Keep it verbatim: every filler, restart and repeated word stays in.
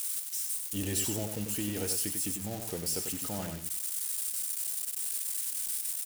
Il est souvent compris restrictivement comme s'appliquant à une